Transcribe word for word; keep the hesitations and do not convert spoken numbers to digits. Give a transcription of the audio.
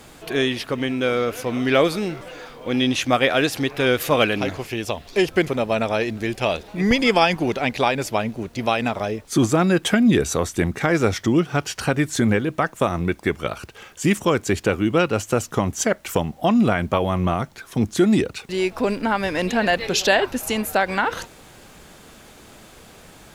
Ich komme in, äh, vom Mühlhausen und ich mache alles mit äh, Forellen. Heiko Feser. Ich bin von der Weinerei in Wildtal. Mini-Weingut, ein kleines Weingut, die Weinerei. Susanne Tönjes aus dem Kaiserstuhl hat traditionelle Backwaren mitgebracht. Sie freut sich darüber, dass das Konzept vom Online-Bauernmarkt funktioniert. Die Kunden haben im Internet bestellt bis Dienstagnacht.